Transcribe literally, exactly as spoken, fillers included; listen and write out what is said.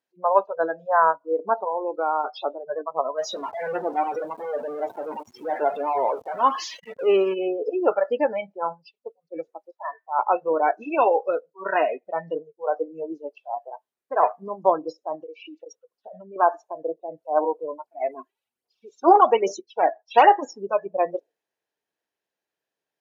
prima volta dalla mia dermatologa, cioè dalla mia dermatologa, insomma, era andata da una dermatologa che mi era stato consigliato la prima volta, no? E, e io praticamente a un certo punto le ho fatto: senta, allora, io eh, vorrei prendermi cura del mio viso, eccetera, però non voglio spendere cifre, cioè non mi va di spendere trenta euro per una crema. Ci sono delle, cioè c'è la possibilità di prendere